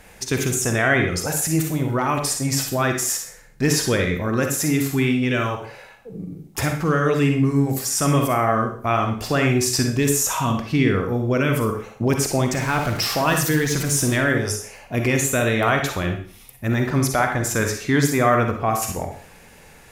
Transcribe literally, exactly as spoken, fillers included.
different scenarios. Let's see if we route these flights this way, or let's see if we, you know, temporarily move some of our um, planes to this hub here, or whatever, what's going to happen. Tries various different scenarios against that A I twin, and then comes back and says, here's the art of the possible.